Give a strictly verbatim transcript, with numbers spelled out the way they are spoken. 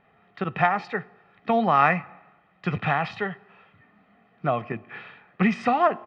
To the pastor. Don't lie. To the pastor. No, I'm kidding. But he saw it.